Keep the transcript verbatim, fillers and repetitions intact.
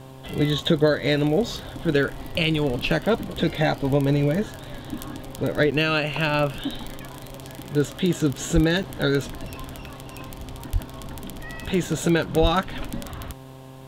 We just took our animals for their annual checkup. Took half of them anyways. But right now I have this piece of cement, or this piece of cement block.